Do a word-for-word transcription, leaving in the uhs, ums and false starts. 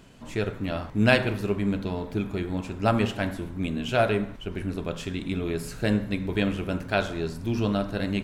sierpnia. Najpierw zrobimy to tylko i wyłącznie dla mieszkańców gminy Żary, żebyśmy zobaczyli, ilu jest chętnych, bo wiem, że wędkarzy jest dużo na terenie